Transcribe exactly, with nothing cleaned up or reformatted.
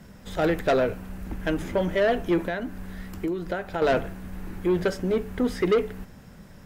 solid color, and from here you can use the color. You just need to select